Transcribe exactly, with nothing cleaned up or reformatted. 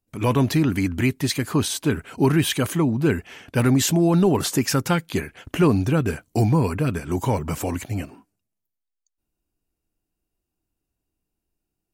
la de till vid brittiska kuster och ryska floder där de i små nålsticksattacker plundrade och mördade lokalbefolkningen.